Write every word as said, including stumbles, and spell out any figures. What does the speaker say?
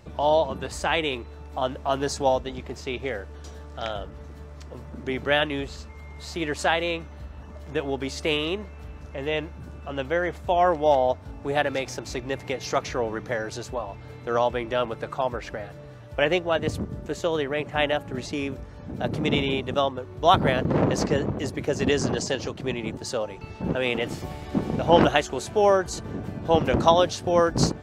all of the siding on, on this wall that you can see here. Um, it'll be brand new cedar siding that will be stained. And then on the very far wall, we had to make some significant structural repairs as well. They're all being done with the Commerce Grant. But I think why this facility ranked high enough to receive a community development block grant is, is because it is an essential community facility. I mean, it's the home to high school sports, home to college sports,